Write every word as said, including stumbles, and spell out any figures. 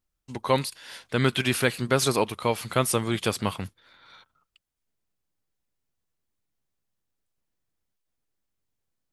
bekommst, damit du dir vielleicht ein besseres Auto kaufen kannst, dann würde ich das machen.